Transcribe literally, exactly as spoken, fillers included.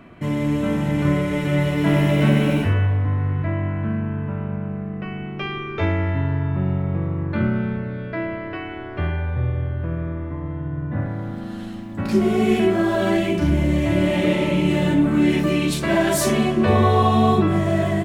Day by day, and with each passing moment